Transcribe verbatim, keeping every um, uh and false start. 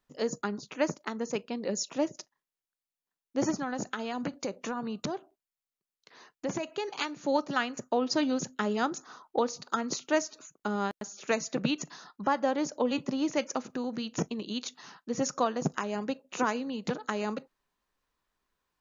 is unstressed and the second is stressed. This is known as iambic tetrameter. The second and fourth lines also use iambs or unstressed uh, stressed beats, but there is only three sets of two beats in each. This is called as iambic trimeter. Iambic